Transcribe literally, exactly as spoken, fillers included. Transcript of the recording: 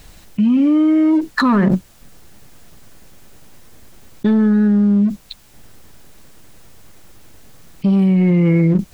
ええ、はい。うーん。へえ。